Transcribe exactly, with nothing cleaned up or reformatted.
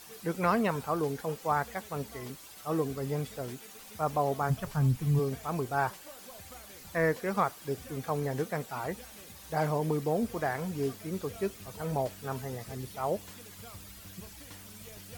được nói nhằm thảo luận thông qua các văn kiện, thảo luận về nhân sự và bầu Ban chấp hành Trung ương khóa mười ba. Theo kế hoạch được truyền thông nhà nước đăng tải, Đại hội mười bốn của Đảng dự kiến tổ chức vào tháng một năm hai nghìn không trăm hai mươi sáu.